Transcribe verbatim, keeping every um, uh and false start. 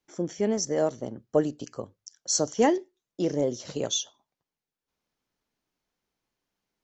funciones de orden político, social y religioso.